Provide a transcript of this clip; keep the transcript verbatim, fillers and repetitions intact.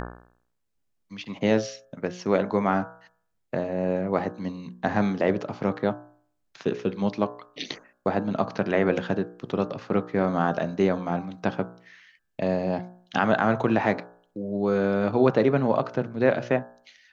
مش انحياز، بس وائل جمعة آه، واحد من أهم لعيبة أفريقيا في, في المطلق. واحد من أكتر اللعيبة اللي خدت بطولات أفريقيا مع الأندية ومع المنتخب. آه، عمل عمل كل حاجة، وهو تقريبا هو أكتر مدافع